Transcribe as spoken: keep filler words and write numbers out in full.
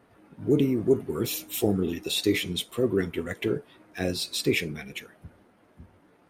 Woody Woodworth, formerly the station's program director, as station manager.